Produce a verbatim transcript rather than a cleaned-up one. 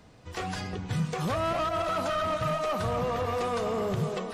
हो